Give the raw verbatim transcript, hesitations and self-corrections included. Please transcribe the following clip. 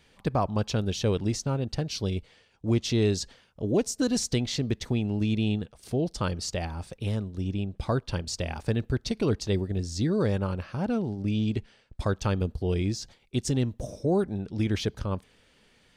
about much on the show, at least not intentionally, which is what's the distinction between leading full-time staff and leading part-time staff? And in particular today, we're going to zero in on how to lead part-time employees. It's an important leadership comp.